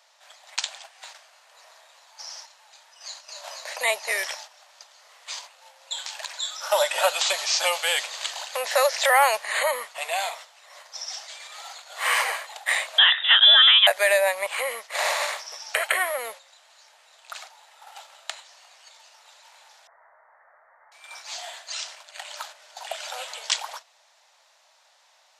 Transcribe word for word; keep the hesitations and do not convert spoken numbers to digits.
Snake dude. Oh my god, this thing is so big. I'm so strong. I know. That's better than me. Okay.